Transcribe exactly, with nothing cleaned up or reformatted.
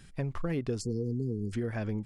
and pray does Lola know of your having